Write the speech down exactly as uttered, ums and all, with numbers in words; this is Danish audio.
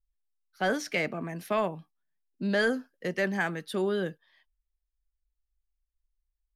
redskaber, man får med øh, den her metode.